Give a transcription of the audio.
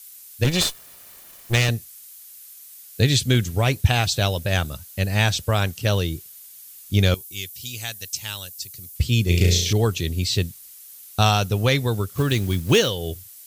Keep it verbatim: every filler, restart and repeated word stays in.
They just, man, they just moved right past Alabama and asked Brian Kelly, you know, if he had the talent to compete against Georgia. And he said, uh, the way we're recruiting, we will,